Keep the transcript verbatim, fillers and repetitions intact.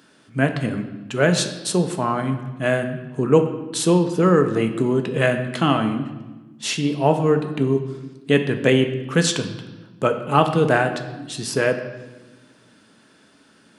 met him, dressed so fine, and who looked so thoroughly good and kind, she offered to get the babe christened. But after that, she said,